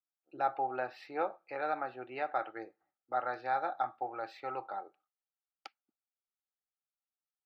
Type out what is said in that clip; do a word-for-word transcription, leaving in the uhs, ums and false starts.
La població era de majoria berber, barrejada amb població local.